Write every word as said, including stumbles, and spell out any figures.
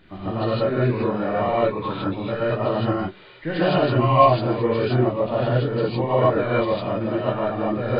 tällaisen yntunen ja vaikutuksen, kun tekee tällaisen kesäisen haastattelun, siinä kohtaa esityy sun oikein kellosta, niin mitä kaikkea me